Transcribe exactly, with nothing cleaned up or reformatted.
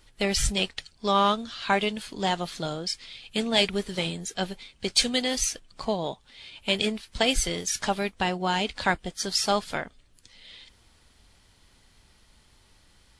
There snaked long, hardened lava flows, inlaid with veins of bituminous coal, and in places covered by wide carpets of sulphur.